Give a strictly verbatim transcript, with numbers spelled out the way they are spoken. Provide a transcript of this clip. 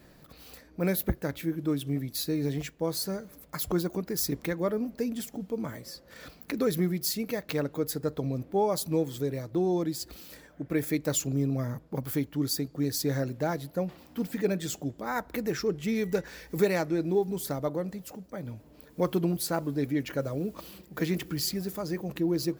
Mas na expectativa é que em dois mil e vinte e seis a gente possa as coisas acontecer, porque agora não tem desculpa mais. Porque dois mil e vinte e cinco é aquela quando você está tomando posse, novos vereadores, o prefeito está assumindo uma, uma prefeitura sem conhecer a realidade, então tudo fica na desculpa. Ah, porque deixou dívida, o vereador é novo, não sabe. Agora não tem desculpa mais não. Agora todo mundo sabe o dever de cada um. O que a gente precisa é fazer com que o executivo